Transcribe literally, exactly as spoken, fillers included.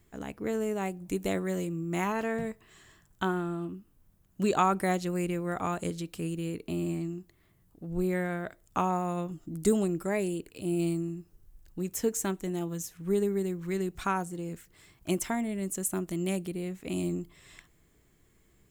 Like, really? Like, did that really matter? Um, we all graduated. We're all educated, and we're all doing great. And we took something that was really, really, really positive and turned it into something negative. And